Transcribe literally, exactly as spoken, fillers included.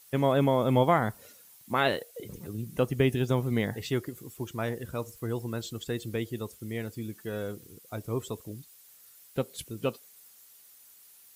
helemaal, helemaal, helemaal waar. Maar ik denk ook niet dat hij beter is dan Vermeer. Ik zie ook, volgens mij geldt het voor heel veel mensen nog steeds een beetje dat Vermeer natuurlijk uh, uit de hoofdstad komt. Dat, dat